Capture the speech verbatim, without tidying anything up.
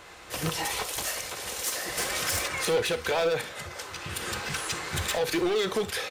So, ich habe gerade auf die Uhr geguckt.